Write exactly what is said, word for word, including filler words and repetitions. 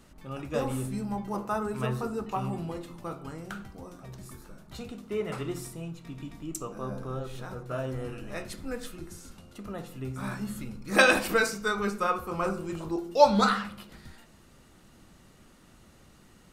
Eu não ligaria. É um filme, botaram ele pra fazer par romântico com a Gwen, porra. Tinha que ter, né? Adolescente, pipipi, papapá, papapá. É tipo Netflix. Tipo Netflix. Né? Ah, enfim. Galera, espero que vocês tenham gostado. Foi mais um vídeo do Omar.